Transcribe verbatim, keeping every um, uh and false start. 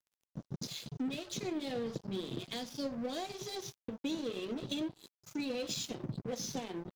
Nature knows me as the wisest being in creation, the sun.